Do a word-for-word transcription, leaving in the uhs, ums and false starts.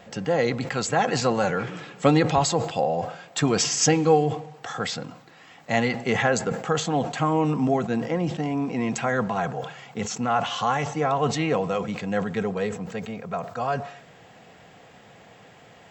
today because that is a letter from the Apostle Paul to a single person. And it, it has the personal tone more than anything in the entire Bible. It's not high theology, although he can never get away from thinking about God.